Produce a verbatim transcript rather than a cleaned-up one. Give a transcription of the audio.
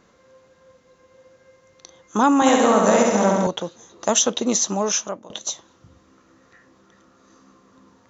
Мама моя голодает на работу, так что ты не сможешь работать.